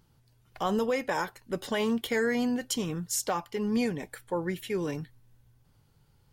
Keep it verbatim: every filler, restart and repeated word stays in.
On the way back, the plane carrying the team stopped in Munich for refueling.